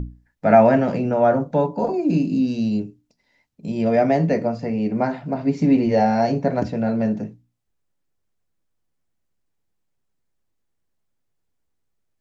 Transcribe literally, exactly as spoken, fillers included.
para, bueno, innovar un poco y, y, y obviamente conseguir más, más visibilidad internacionalmente.